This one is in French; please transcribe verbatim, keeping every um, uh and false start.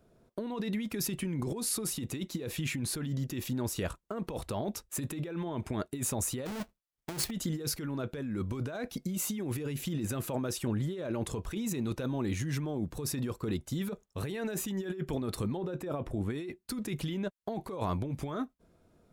On en déduit que c'est une grosse société qui affiche une solidité financière importante, c'est également un point essentiel. Ensuite, il y a ce que l'on appelle le B O D A C. Ici, on vérifie les informations liées à l'entreprise et notamment les jugements ou procédures collectives. Rien à signaler pour notre mandataire approuvé, tout est clean, encore un bon point.